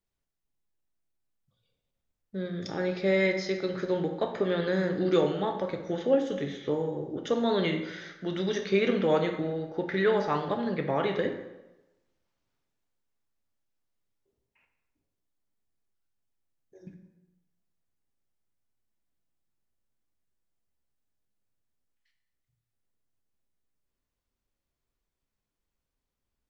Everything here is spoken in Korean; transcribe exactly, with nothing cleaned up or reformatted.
음, 아니, 걔 지금 그 돈 못 갚으면은 우리 엄마 아빠 걔 고소할 수도 있어. 오천만 원이 뭐 누구 집 걔 이름도 아니고 그거 빌려가서 안 갚는 게 말이 돼?